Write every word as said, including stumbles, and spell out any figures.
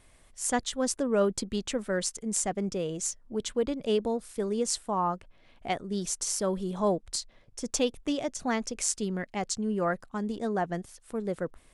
Such was the road to be traversed in seven days, which would enable Phileas Fogg, at least so he hoped, to take the Atlantic steamer at New York on the eleventh for Liverpool.